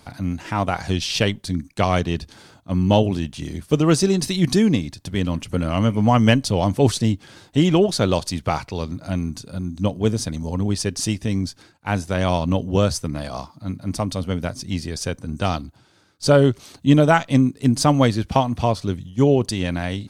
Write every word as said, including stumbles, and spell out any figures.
and how that has shaped and guided and molded you for the resilience that you do need to be an entrepreneur. I remember my mentor, unfortunately, he also lost his battle and and, and not with us anymore, and always said, see things as they are, not worse than they are. And, and sometimes maybe that's easier said than done. So, you know, that in, in some ways is part and parcel of your D N A.